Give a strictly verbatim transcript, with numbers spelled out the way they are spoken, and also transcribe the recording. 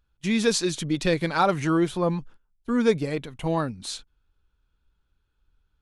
Jesus is to be taken out of Jerusalem through the Gate of Thorns.